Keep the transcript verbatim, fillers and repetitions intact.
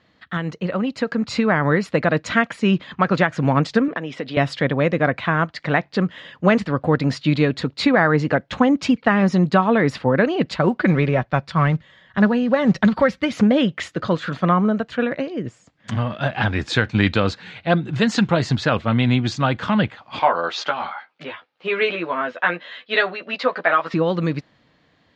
And it only took him two hours. They got a taxi. Michael Jackson wanted him, and he said yes straight away. They got a cab to collect him, went to the recording studio, took two hours. He got twenty thousand dollars for it. Only a token, really, at that time. And away he went. And of course, this makes the cultural phenomenon that Thriller is. Oh, and it certainly does. Um, Vincent Price himself, I mean, he was an iconic horror star. Yeah, he really was. And, you know, we, we talk about, obviously, all the movies